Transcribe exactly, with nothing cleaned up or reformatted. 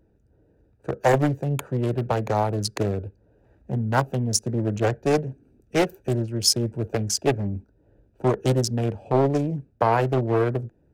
For everything created by God is good, and nothing is to be rejected if it is received with thanksgiving, for it is made holy by the word of God.